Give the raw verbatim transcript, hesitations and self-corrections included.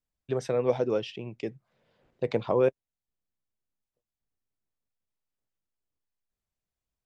مثلا واحد وعشرين كده، لكن حوالي